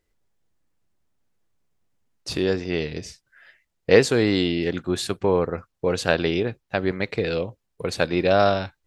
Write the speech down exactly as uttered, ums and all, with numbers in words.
Sí, así es. Eso y el gusto por, por salir también me quedó, por salir a